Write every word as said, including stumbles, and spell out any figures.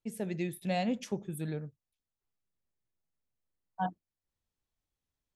Kısa bir de üstüne yani çok üzülürüm.